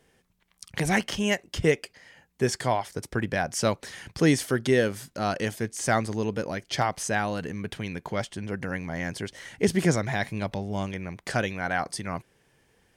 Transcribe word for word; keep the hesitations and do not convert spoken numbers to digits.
because I can't kick this cough that's pretty bad. So please forgive uh, if it sounds a little bit like chopped salad in between the questions or during my answers. It's because I'm hacking up a lung and I'm cutting that out, so you don't have